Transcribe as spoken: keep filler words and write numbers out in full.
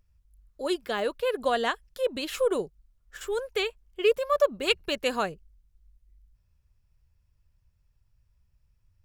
ওই গায়কের গলা কি বেসুরো! শুনতে রীতিমতো বেগ পেতে হয়।